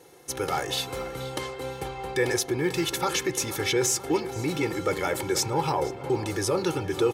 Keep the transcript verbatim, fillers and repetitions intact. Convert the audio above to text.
Bereich. Denn es benötigt fachspezifisches und medienübergreifendes Know-how, um die besonderen Bedürfnisse